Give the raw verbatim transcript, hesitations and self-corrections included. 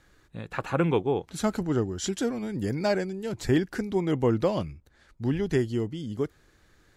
예, 다 다른 거고. 생각해보자고요. 실제로는 옛날에는요, 제일 큰 돈을 벌던 물류 대기업이 이것